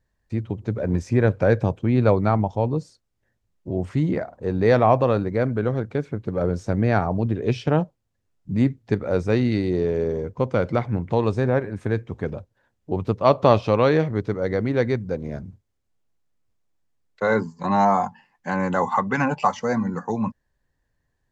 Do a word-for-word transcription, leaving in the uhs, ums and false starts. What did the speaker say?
تيتو بتبقى النسيرة بتاعتها طويلة وناعمة خالص. وفي اللي هي العضلة اللي جنب لوح الكتف بتبقى بنسميها عمود القشرة. دي بتبقى زي قطعة لحم مطولة زي العرق الفليتو كده، وبتتقطع شرايح، بتبقى جميلة جدا يعني. ممتاز. انا يعني لو حبينا نطلع شويه من اللحوم